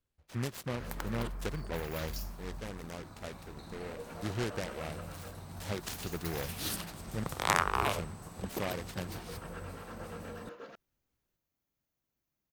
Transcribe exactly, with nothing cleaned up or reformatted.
Nope, nope, nope, they didn't blow away. We found the note taped to the door. You heard that right. Taped to the door. Inside a tent.